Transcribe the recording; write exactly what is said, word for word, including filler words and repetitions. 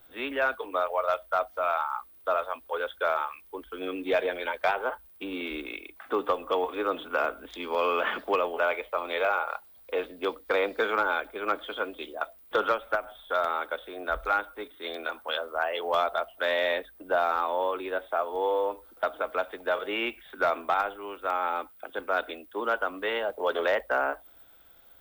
d'argilla, com de guardar-estat de, de les ampolles que consumim diàriament a casa, i tothom que vulgui, doncs, de, si vol col·laborar d'aquesta manera, és, jo creiem que és, una, que és una acció senzilla. Tots els taps eh, que siguin de plàstic, siguin d'ampolles d'aigua, taps frescs, d'oli, de sabó, taps de plàstic de brics, d'envasos, de, per exemple, de pintura també, de tovalloletes,